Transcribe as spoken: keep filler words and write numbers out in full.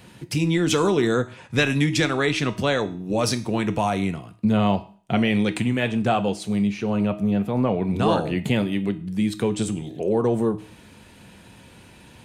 fifteen years earlier that a new generation of player wasn't going to buy in on. No. I mean, like, can you imagine Dabo Swinney showing up in the N F L? No, it wouldn't no. work. You can't. You would, these coaches who lord over